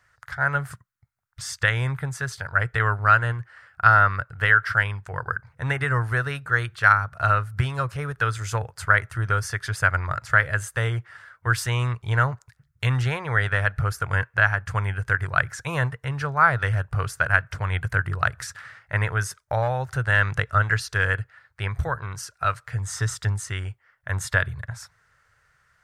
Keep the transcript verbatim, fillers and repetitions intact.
kind of staying consistent, right? They were running um, their train forward. And they did a really great job of being okay with those results, right? Through those six or seven months, right? As they were seeing, you know, in January, they had posts that went that had twenty to thirty likes. And in July, they had posts that had twenty to thirty likes. And it was all to them. They understood the importance of consistency and steadiness.